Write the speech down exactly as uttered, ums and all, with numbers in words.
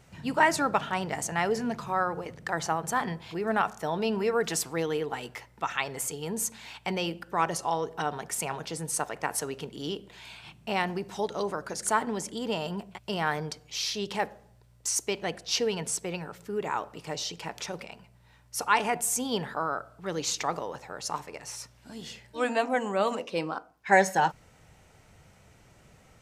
You guys were behind us, and I was in the car with Garcelle and Sutton. We were not filming, we were just really like behind the scenes, and they brought us all um, like sandwiches and stuff like that so we can eat. And we pulled over because Sutton was eating, and she kept spit like chewing and spitting her food out because she kept choking. So I had seen her really struggle with her esophagus. Remember in Rome it came up? Her esophagus.